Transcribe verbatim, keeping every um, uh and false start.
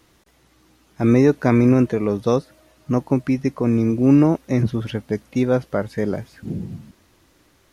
A medio camino entre los dos, no compite con ninguno en sus respectivas parcelas.